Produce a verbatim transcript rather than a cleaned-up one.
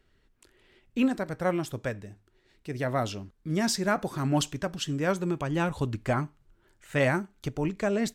Είναι τα πετράλαινα στο πέντε και διαβάζω μια σειρά από χαμόσπιτα που συνδυάζονται με παλιά αρχοντικά, θέα και πολύ καλές